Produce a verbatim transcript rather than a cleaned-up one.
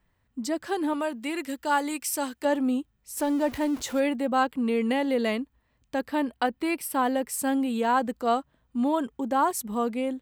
जखन हमर दीर्घकालिक सहकर्मी सङ्गठन छोड़ि देबाक निर्णय लेलनि तखन एतेक सालक सङ्ग याद कऽ मोन उदास भऽ गेल।